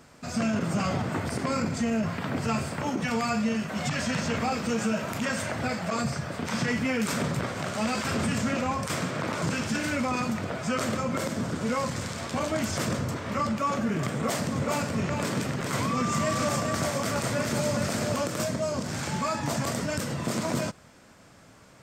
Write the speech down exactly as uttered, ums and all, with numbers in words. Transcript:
za wsparcie, za współdziałanie i cieszę się bardzo, że jest tak Was dzisiaj wielu. A na ten przyszły rok życzymy Wam, żeby to był rok pomyślny, rok dobry, rok bogaty, nośnego, bogatego, do tego dwa tysiące